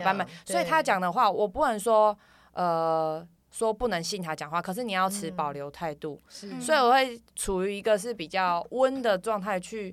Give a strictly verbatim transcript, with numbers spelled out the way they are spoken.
版本，所以他讲的话，我不能说呃说不能信他讲话，可是你要持保留态度，嗯、所以我会处于一个是比较温的状态去